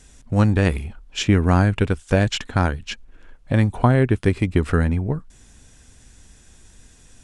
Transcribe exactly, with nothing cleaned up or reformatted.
One day, she arrived at a thatched cottage and inquired if they could give her any work.